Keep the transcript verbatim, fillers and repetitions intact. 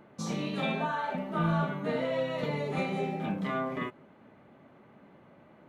She don't like my man.